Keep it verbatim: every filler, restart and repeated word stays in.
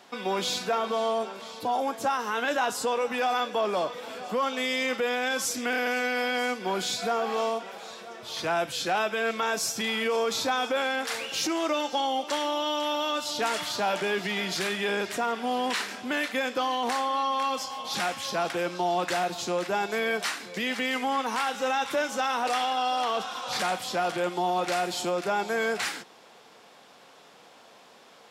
مجتبی تا اون تا همه دستا رو بیارن بالا. گلی به اسم مجتبی، شب شب مستی و شب شور و غوغاست، شب شب ویژه تمام گداهاست، شب شب مادر شدن بیبیمون حضرت زهراست، شب شب مادر شدن